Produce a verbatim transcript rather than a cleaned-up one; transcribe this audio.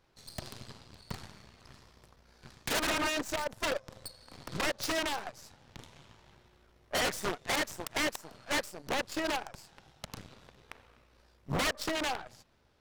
Pivot on the inside foot. Butt, chin, eyes. Excellent, excellent, excellent, excellent. Butt, chin, eyes. Butt, chin, eyes.